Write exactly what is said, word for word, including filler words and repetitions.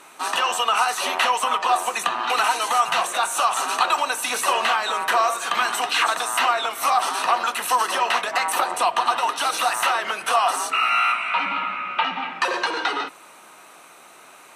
Girls on the high street, girls on the bus, but these wanna hang around us, that's us. I don't wanna see a stone island cars. Man talk, I just smile and fluff. I'm looking for a girl with the X factor, but I don't judge like Simon does.